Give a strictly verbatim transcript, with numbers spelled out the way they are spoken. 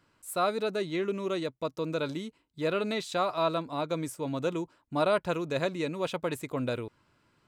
ಸಾವಿರದ ಏಳುನೂರ ಎಪ್ಪತ್ತೊಂದರಲ್ಲಿ, ಎರಡನೇ ಷಾ ಆಲಂ ಆಗಮಿಸುವ ಮೊದಲು ಮರಾಠರು ದೆಹಲಿಯನ್ನು ವಶಪಡಿಸಿಕೊಂಡರು.